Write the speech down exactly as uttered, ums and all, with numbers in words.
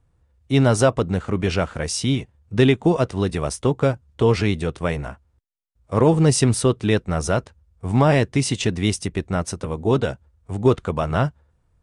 И на западных рубежах России, далеко от Владивостока, тоже идет война. Ровно семьсот лет назад, в мае тысяча двести пятнадцатого года, в год кабана,